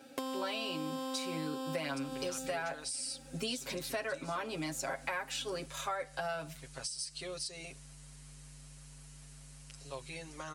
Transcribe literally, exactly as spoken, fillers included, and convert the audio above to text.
explain to them is that these Confederate monuments are actually part of